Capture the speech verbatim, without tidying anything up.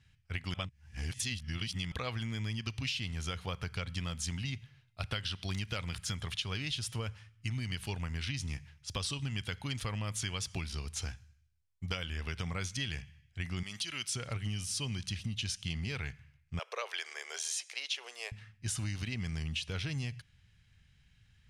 Регламент направленный на недопущение захвата координат Земли, а также планетарных центров человечества иными формами жизни, способными такой информацией воспользоваться. Далее в этом разделе регламентируются организационно-технические меры, направленные на засекречивание и своевременное уничтожение